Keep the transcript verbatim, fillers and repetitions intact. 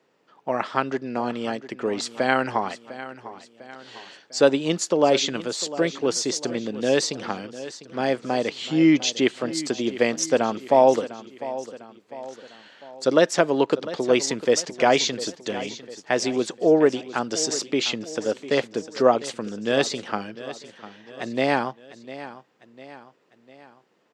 or one hundred ninety-eight degrees Fahrenheit. So the installation of a sprinkler system in the nursing home may have made a huge difference to the events that unfolded. So let's have a look at the police investigations of Dean, as he was already under suspicion for the theft of drugs from the nursing home, and now